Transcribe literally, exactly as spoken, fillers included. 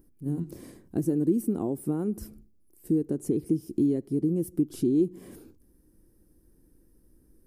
Ja, also ein Riesenaufwand für tatsächlich eher geringes Budget.